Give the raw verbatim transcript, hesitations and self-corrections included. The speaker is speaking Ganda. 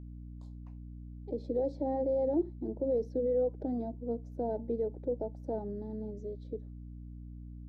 Ekiro kya leero enkuba esuubirwa okutonnya okuva ku ssaawa bbiri okutuuka ku ssaawa munaana ez'ekiro.